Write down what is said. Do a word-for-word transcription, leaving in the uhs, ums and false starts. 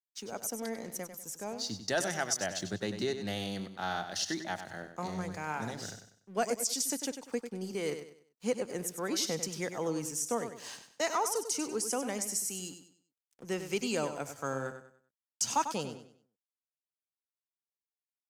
up somewhere in San Francisco? She doesn't have a statue, but they did name uh, a street after her. Oh my gosh. What? It's just such a quick, needed hit of inspiration to hear Eloise's story. And also, too, it was so nice to see the video of her talking